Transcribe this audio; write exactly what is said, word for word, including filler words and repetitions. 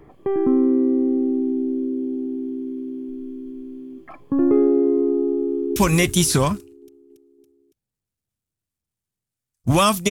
Fonetiso. One of the